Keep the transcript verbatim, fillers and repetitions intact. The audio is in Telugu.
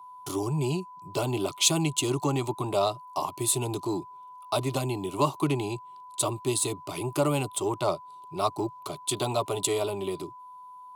డ్రోన్ని దాని లక్ష్యాన్ని చేరుకోనివ్వకుండా ఆపేసినందుకు, అది దాని నిర్వాహకుడిని చంపేసే భయంకరమైన చోట నాకు ఖచ్చితంగా పని చెయ్యాలని లేదు.